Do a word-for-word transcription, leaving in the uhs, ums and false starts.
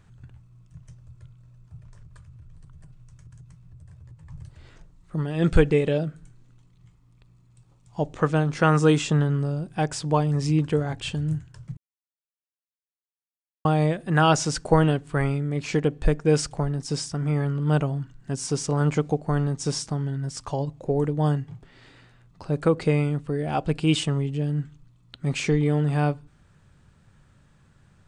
For my input data, I'll prevent translation in the X, Y, and Z direction. My analysis coordinate frame, make sure to pick this coordinate system here in the middle. It's the cylindrical coordinate system and it's called Chord one. Click OK for your application region. Make sure you only have